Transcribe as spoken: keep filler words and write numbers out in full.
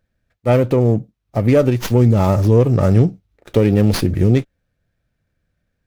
dajme tomu, a vyjadriť svoj názor na ňu, ktorý nemusí byť unik.